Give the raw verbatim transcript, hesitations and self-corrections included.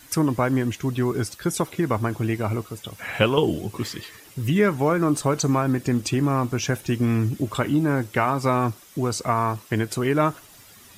Und bei mir im Studio ist Christoph Kehlbach, mein Kollege. Hallo Christoph. Hallo, grüß dich. Wir wollen uns heute mal mit dem Thema beschäftigen: Ukraine, Gaza, U S A, Venezuela.